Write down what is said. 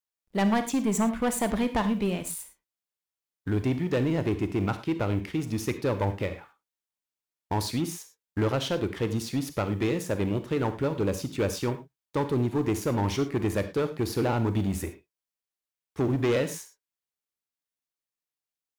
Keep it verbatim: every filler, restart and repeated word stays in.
La moitié des emplois sabrés par U B S. Le début d'année avait été marqué par une crise du secteur bancaire. En Suisse, le rachat de Crédit Suisse par U B S avait montré l'ampleur de la situation, tant au niveau des sommes en jeu que des acteurs que cela a mobilisés. Pour U B S,